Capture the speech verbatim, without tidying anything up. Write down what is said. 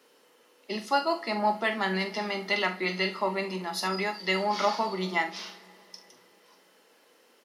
El fuego quemó permanentemente la piel del joven dinosaurio de un rojo brillante.